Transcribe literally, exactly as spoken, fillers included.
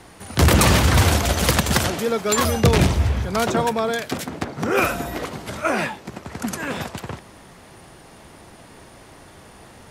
Tranquilo, Galindo. Que no chago mare.